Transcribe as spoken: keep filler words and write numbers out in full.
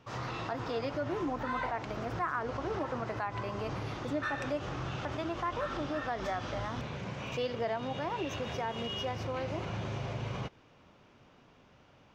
और केले को भी मोटे मोटे काट लेंगे। इसमें आलू को भी मोटे मोटे काट लेंगे। इसमें पतले पतले नहीं काटे क्योंकि गल जाते हैं। तेल गरम हो गया, इसमें चार मिर्चियाँ छोड़ दें।